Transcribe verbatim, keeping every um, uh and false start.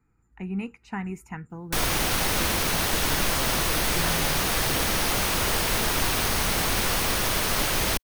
A unique Chinese temple located